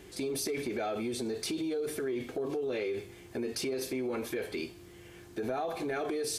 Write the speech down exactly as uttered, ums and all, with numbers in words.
steam safety valve using the T D O three portable lathe and the T S V one fifty. The valve can now be